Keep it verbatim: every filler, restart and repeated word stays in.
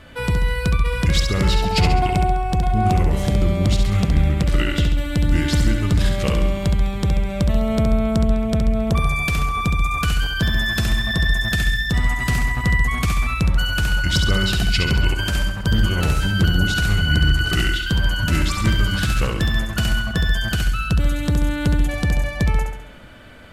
Está escuchando una grabación de muestra en eme pe tres de Estrella Digital. Está escuchando una grabación de muestra en eme pe tres de Estrella Digital.